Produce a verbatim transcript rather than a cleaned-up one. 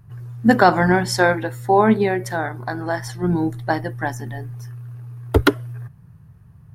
The governor served a four-year term unless removed by the president.